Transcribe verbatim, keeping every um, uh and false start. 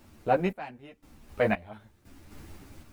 แล้วนี่แฟนพี่ไปไหนครับ